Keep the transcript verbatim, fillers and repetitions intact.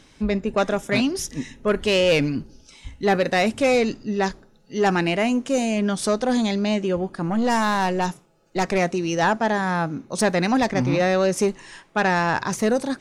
veinticuatro frames, porque la verdad es que la, la manera en que nosotros en el medio buscamos la, la, la creatividad para, o sea, tenemos la creatividad, uh-huh. debo decir, para hacer otras